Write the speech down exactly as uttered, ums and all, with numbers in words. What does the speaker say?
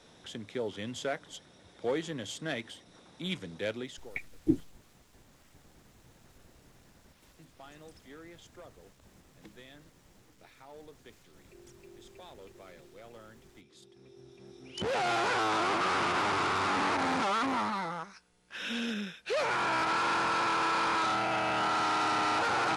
and kills insects, poisonous snakes, even deadly scorpions. Final furious struggle, and then the howl of victory is followed by a well-earned feast.